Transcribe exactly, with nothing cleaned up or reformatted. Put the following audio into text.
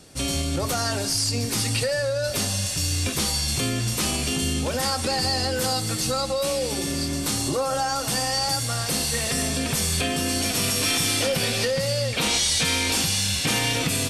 Nobody seems to care when I bad luck or troubles. Lord, I'll have my share every day.